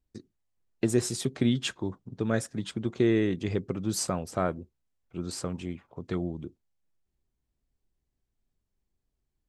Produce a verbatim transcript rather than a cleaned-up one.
exercício crítico, muito mais crítico do que de reprodução, sabe? Produção de conteúdo.